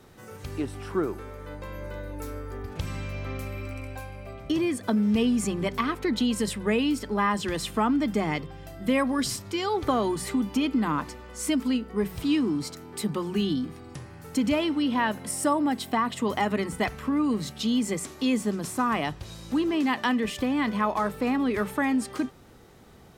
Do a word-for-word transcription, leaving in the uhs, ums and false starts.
is true. It is amazing that after Jesus raised Lazarus from the dead, there were still those who did not, simply refused to believe. Today we have so much factual evidence that proves Jesus is the Messiah, we may not understand how our family or friends could